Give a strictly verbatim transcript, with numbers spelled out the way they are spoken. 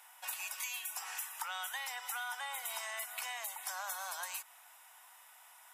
প্রাণে প্রাণে একে তাই